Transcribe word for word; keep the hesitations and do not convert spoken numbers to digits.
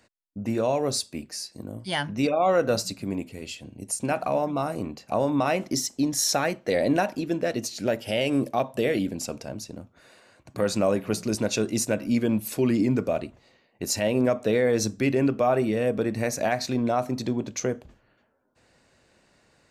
The aura speaks, you know. Yeah. The aura does the communication. It's not our mind. Our mind is inside there, and not even that. It's like hanging up there even sometimes, you know. The personality crystal is not just, it's not even fully in the body. It's hanging up there, is a bit in the body, yeah, but it has actually nothing to do with the trip.